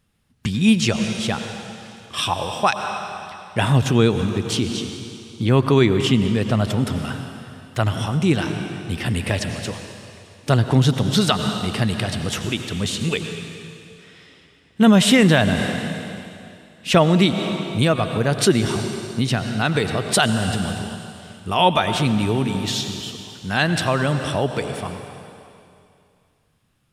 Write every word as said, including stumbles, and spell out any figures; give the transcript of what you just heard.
比较一下好坏，然后作为我们的借鉴。以后各位有幸你们也当了总统了，当了皇帝了，你看你该怎么做？当了公司董事长了，你看你该怎么处理，怎么行为？那么现在呢，孝文帝，你要把国家治理好。你想南北朝战乱这么多，老百姓流离失所，南朝人跑北方。